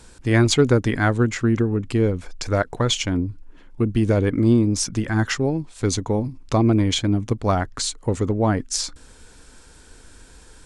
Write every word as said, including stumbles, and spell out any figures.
The answer that the average reader would give to that question would be that it means the actual physical domination of the blacks over the whites.